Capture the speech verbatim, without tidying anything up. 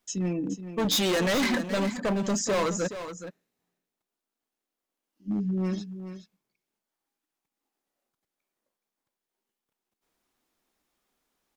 assim, pro dia, né? Pra não ficar muito ansiosa. Uhum.